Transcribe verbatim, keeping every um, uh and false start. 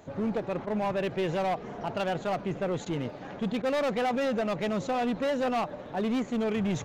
appunto per promuovere Pesaro attraverso la pista Rossini. Tutti coloro che la vedono, che non sono di Pesaro, all'inizio inorridiscono.